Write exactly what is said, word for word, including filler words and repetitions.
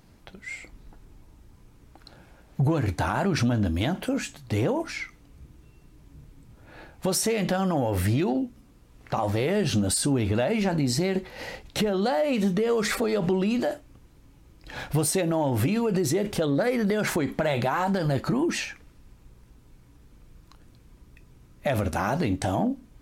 Guardar os mandamentos de Deus? Você então não ouviu, talvez na sua igreja, dizer que a lei de Deus foi abolida? Você não ouviu a dizer que a lei de Deus foi pregada na cruz? É verdade, então,